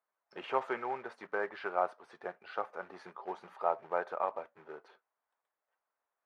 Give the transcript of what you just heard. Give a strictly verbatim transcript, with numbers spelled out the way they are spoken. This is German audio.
Ich hoffe nun, dass die belgische Ratspräsidentschaft an diesen großen Fragen weiterarbeiten wird.